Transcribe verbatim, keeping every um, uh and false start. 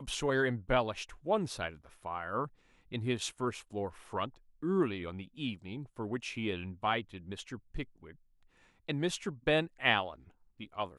Sawyer embellished one side of the fire in his first-floor front early on the evening for which he had invited Mister Pickwick, and Mister Ben Allen the other.